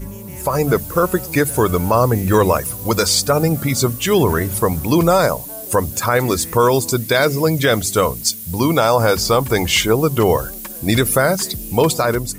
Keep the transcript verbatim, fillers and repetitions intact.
Find the perfect gift for the mom in your life with a stunning piece of jewelry from Blue Nile. From timeless pearls to dazzling gemstones, Blue Nile has something she'll adore. Need it fast? Most items